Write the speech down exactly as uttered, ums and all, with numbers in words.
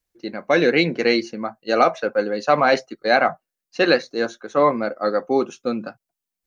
palju ringi reisima ja lapsepõlv jäi sama hästi kui ära. Sellest ei oska Soomer aga puudust tunda.